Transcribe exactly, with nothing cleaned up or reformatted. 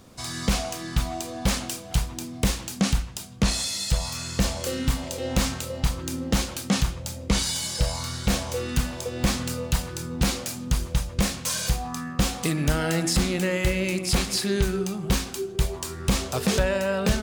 In nineteen eighty-two, I fell in